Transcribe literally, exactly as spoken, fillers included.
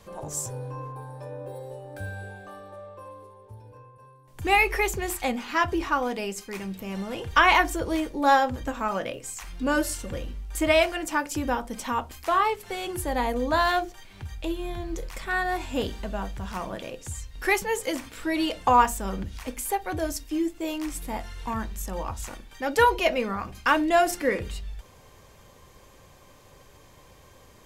Merry Christmas and Happy Holidays, Freedom Family. I absolutely love the holidays, mostly. Today I'm going to talk to you about the top five things that I love and kind of hate about the holidays. Christmas is pretty awesome, except for those few things that aren't so awesome. Now don't get me wrong, I'm no Scrooge.